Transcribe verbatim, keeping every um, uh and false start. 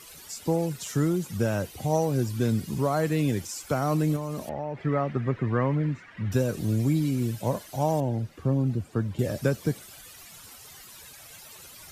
gospel truth that Paul has been writing and expounding on all throughout the book of Romans, that we are all prone to forget. That the